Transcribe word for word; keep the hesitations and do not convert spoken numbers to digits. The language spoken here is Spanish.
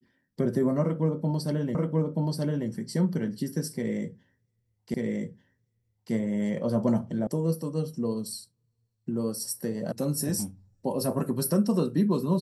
Pero te digo, no recuerdo cómo sale la, no recuerdo cómo sale la infección, pero el chiste es que, que, que, o sea, bueno, en la- todos, todos los, los, este, entonces, Ujú. po- o sea, porque pues están todos vivos, ¿no?